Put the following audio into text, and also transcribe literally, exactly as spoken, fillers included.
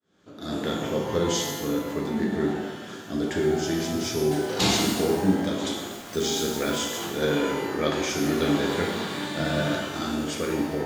at that clubhouse for, for the people and the tour season, so it's important that this is addressed uh, rather sooner than later, uh, and it's very important.